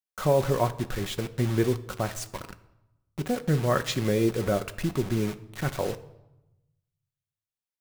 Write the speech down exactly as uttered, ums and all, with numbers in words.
called her occupation a middle-class one, with that remark she made about people being cattle.